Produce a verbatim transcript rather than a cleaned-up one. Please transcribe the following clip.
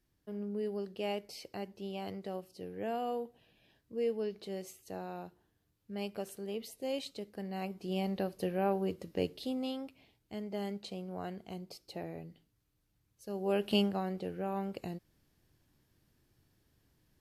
And we will get at the end of the row, we will just uh, make a slip stitch to connect the end of the row with the beginning, and then chain one and turn. So working on the wrong and